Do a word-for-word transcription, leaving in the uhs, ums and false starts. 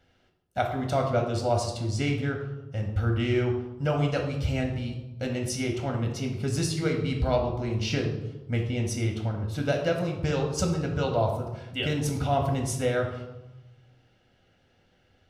After we talked about those losses to Xavier and Purdue, knowing that we can be an N C double A tournament team, because this U A B probably and should make the N C double A tournament. So that definitely build something to build off of, yeah. Getting some confidence there.